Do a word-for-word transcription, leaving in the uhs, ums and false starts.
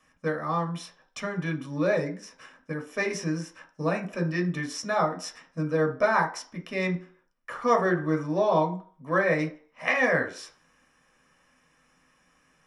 their arms turned into legs, their faces lengthened into snouts, and their backs became covered with long gray hairs.